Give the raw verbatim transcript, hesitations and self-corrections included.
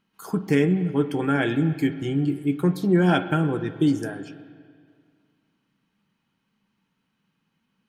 Scrutten retourna à Linköping et continua à peindre des paysages.